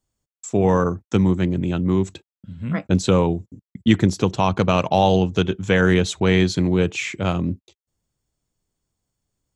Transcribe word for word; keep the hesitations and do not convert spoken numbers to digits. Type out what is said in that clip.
for the moving and the unmoved. Mm-hmm. Right. And so you can still talk about all of the various ways in which um,